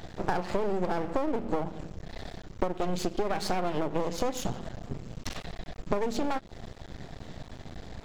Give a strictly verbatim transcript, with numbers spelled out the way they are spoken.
alcohólico alcohólico, porque ni siquiera saben lo que es eso. Podéis imaginar